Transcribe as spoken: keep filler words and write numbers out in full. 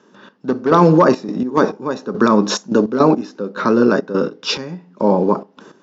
The brown what is what what is the brown? The brown is the colour like the chair or what?